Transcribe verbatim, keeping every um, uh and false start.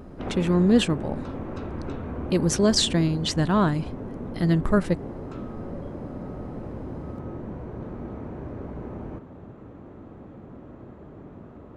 because you're miserable. It was less strange that I, an imperfect